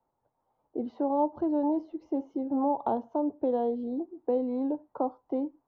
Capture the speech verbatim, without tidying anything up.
Il sera emprisonné successivement à Sainte-Pélagie, Belle-Île, Corté,